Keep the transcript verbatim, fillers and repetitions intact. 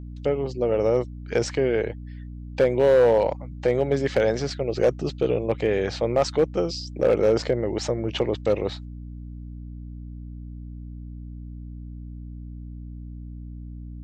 pero la verdad es que tengo, tengo mis diferencias con los gatos, pero en lo que son mascotas, la verdad es que me gustan mucho los perros.